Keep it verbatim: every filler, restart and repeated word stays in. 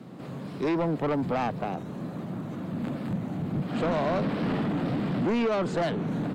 एवं फलम प्राप्त। So be yourself.